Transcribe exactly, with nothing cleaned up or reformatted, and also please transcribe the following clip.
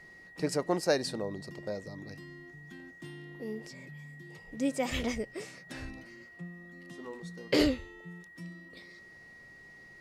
ठीक छ कुन शायरी सुनाउनुहुन्छ तपाई आज हामीलाई दुई चारवटा सुनाउनुस् त